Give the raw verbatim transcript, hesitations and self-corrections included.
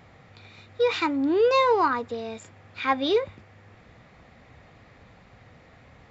You have no ideas, have you?